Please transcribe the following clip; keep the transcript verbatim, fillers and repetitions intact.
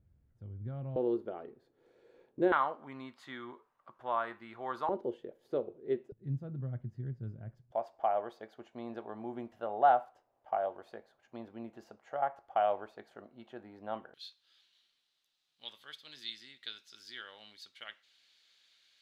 So we've got all those values. Now we need to apply the horizontal shift. So it's inside the brackets here, it says x plus pi over six, which means that we're moving to the left pi over six, which means we need to subtract pi over six from each of these numbers. Well, the first one is easy because it's a zero, and we subtract